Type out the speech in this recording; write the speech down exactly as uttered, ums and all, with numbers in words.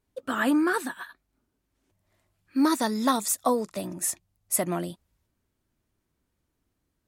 By Mother. Mother loves old things, said Molly.